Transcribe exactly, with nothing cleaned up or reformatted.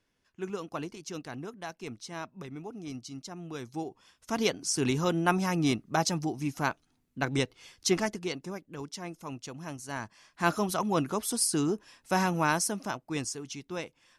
Lực lượng quản lý thị trường cả nước đã kiểm tra bảy mươi mốt nghìn chín trăm mười vụ, phát hiện xử lý hơn năm mươi hai nghìn ba trăm vụ vi phạm. Đặc biệt, triển khai thực hiện kế hoạch đấu tranh phòng chống hàng giả, hàng không rõ nguồn gốc xuất xứ và hàng hóa xâm phạm quyền sở hữu trí tuệ,